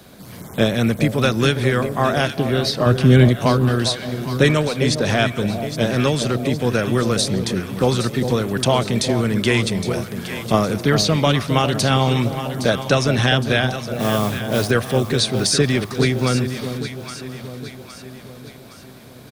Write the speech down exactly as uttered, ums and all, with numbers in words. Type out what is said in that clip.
And the people that live here, our activists, our community partners, they know what needs to happen. And those are the people that we're listening to. Those are the people that we're talking to and engaging with. Uh, if there's somebody from out of town that doesn't have that uh, as their focus for the city of Cleveland,